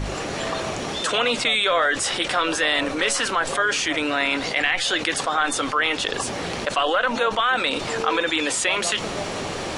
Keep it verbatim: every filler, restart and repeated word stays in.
twenty-two yards, he comes in, misses my first shooting lane, and actually gets behind some branches. If I let him go by me, I'm going to be in the same situation.